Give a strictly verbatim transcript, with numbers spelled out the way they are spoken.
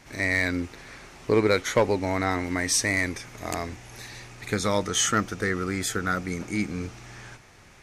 and a little bit of trouble going on with my sand um, because all the shrimp that they release are not being eaten.